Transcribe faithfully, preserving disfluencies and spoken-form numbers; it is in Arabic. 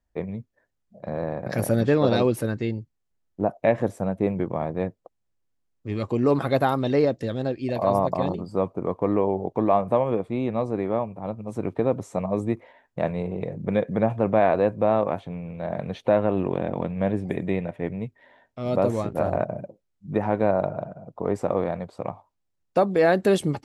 فاهمني. اخر آه سنتين ولا نشتغل. اول سنتين؟ لا، اخر سنتين بيبقوا عادات. بيبقى كلهم حاجات عمليه بتعملها بايدك اه قصدك اه يعني؟ بالظبط، يبقى كله كله عم- طبعا بيبقى فيه نظري بقى وامتحانات نظري وكده، بس انا قصدي يعني بن- بنحضر بقى اعداد بقى عشان نشتغل و- ونمارس بايدينا، فاهمني. اه بس طبعا ف فاهم. دي حاجة كويسة قوي يعني بصراحة. طب يعني انت مش